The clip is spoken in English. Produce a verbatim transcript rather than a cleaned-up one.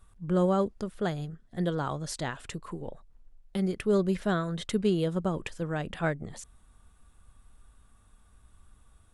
Blow out the flame and allow the staff to cool, and it will be found to be of about the right hardness.